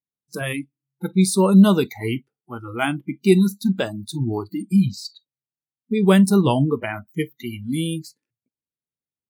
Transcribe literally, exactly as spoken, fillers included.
Say that we saw another cape where the land beginneth to bend toward the east. We went along about fifteen leagues,